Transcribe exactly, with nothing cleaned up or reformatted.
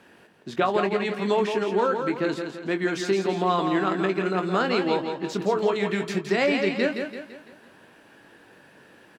Does God want to give you a promotion at work because maybe you're a single mom and you're not making enough money? Well, it's important what you do today to get it.